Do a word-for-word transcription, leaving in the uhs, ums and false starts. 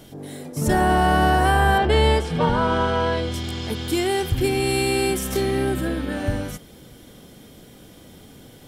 Satisfied, I give peace to the rest.